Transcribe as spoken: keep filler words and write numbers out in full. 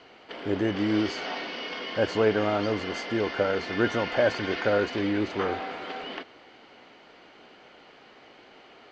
they did use, that's later on, those are the steel cars. The original passenger cars they used were